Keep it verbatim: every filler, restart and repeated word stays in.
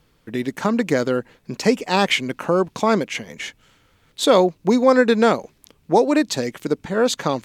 to come together and take action to curb climate change. So we wanted to know, what would it take for the Paris Conference